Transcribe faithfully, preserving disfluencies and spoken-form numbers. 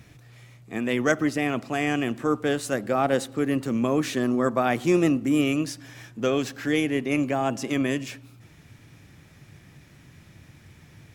And they represent a plan and purpose that God has put into motion whereby human beings, those created in God's image,